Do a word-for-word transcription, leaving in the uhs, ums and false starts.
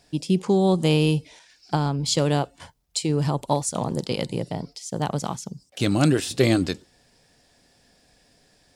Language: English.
B T pool, they um, showed up to help also on the day of the event. So that was awesome. Kim, understand that